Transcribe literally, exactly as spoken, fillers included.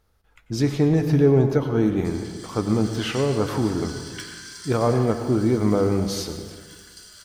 Zik-nni tilawin tiqbayliyin xedment ticraḍ ɣef udem, iɣallen akked yidmaren-nsent.